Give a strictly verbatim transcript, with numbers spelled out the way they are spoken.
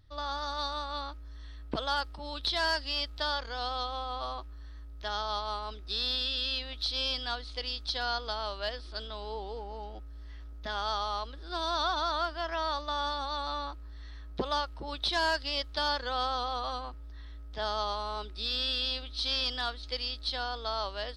Плакуча гітара, там дівчина встрічала весну, там заграла плакуча гітара, там дівчина встрічала весну.